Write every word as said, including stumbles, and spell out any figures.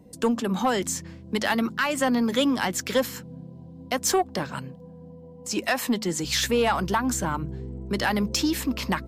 dunklem Holz, mit einem eisernen Ring als Griff. Er zog daran. Sie öffnete sich schwer und langsam, mit einem tiefen Knacken.